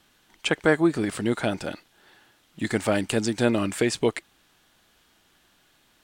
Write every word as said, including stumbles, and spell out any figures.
Check back weekly for new content. You can find Kensington on Facebook